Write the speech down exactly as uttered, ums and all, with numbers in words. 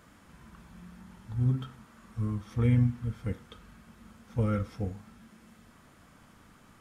good uh, flame effect, fire fall.